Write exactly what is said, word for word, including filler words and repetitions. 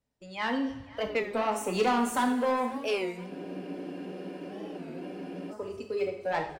Genial. Respecto a seguir avanzando en político y electoral.